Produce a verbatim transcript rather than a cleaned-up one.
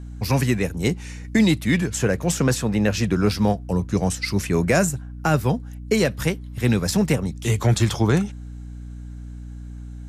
En janvier dernier, une étude sur la consommation d'énergie de logement, en l'occurrence chauffée au gaz, avant et après rénovation thermique. Et qu'ont-ils trouvé ?